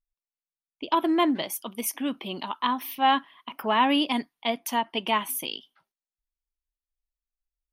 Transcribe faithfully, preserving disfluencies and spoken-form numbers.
The other members of this grouping are Alpha Aquarii and Eta Pegasi.